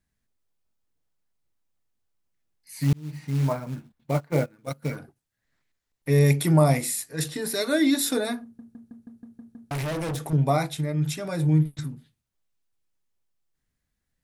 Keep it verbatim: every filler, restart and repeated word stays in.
Sim, sim, ma- bacana, bacana. É, que mais? Acho que era isso, né? A regra de combate, né? Não tinha mais muito.